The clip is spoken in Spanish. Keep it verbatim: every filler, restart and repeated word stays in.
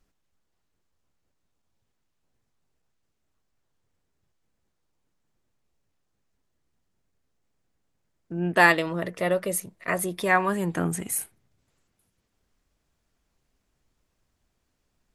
Dale, mujer, claro que sí. Así que vamos entonces.